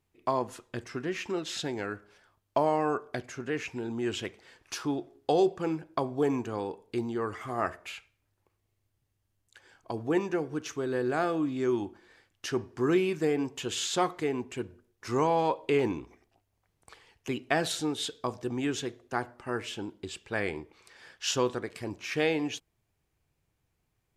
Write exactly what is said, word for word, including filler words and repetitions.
of a traditional singer or a traditional music to open a window in your heart. A window which will allow you to breathe in, to suck in, to draw in the essence of the music that person is playing, so that it can change